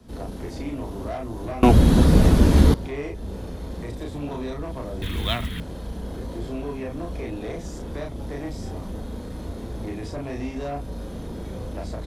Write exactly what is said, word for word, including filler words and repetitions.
campesino, rural, urbano, que este es un gobierno para dialogar, este es un gobierno que les pertenece, y en esa medida las